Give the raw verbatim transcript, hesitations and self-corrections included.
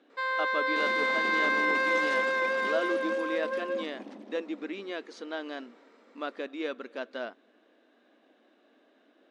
Apabila Tuhannya memujinya, lalu dimuliakannya dan diberinya kesenangan, maka dia berkata,